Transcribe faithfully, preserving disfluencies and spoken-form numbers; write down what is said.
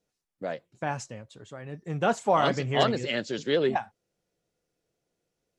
right? Fast answers, right? And, and thus far, honest, I've been hearing honest it, answers, really. Yeah.